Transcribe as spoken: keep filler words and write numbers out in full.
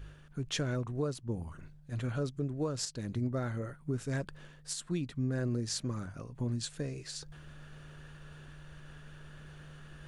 Her child was born, and her husband was standing by her with that sweet manly smile upon his face.